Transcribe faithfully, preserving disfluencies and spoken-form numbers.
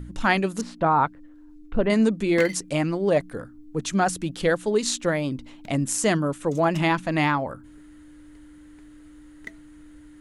a pint of the stock, put in the beards and the liquor, which must be carefully strained, and simmer for one half an hour.